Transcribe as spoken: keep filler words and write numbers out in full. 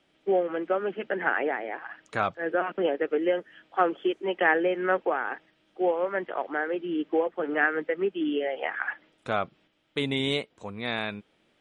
วงมันก็ไม่ใช่ปัญหาใหญ่อะค่ะแล้วก็ส่วนใหญ่จะเป็นเรื่องความคิดในการเล่นมากกว่ากลัวว่ามันจะออกมาไม่ดีกลัวว่าผลงานมันจะไม่ดีอะไรอย่างเงี้ยค่ะครับปีนี้ผลงาน